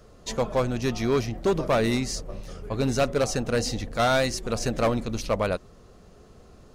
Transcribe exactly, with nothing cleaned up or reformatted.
que ocorre no dia de hoje em todo o país, organizado pelas centrais sindicais, pela Central Única dos Trabalhadores.